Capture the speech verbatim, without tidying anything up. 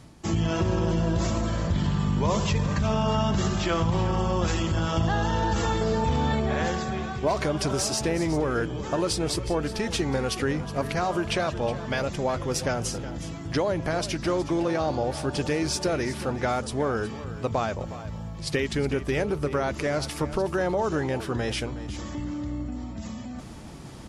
Won't you come and join us? Welcome to the Sustaining Word, a listener-supported teaching ministry of Calvary Chapel, Manitowoc, Wisconsin. Join Pastor Joe Guglielmo for today's study from God's Word, the Bible. Stay tuned at the end of the broadcast for program ordering information.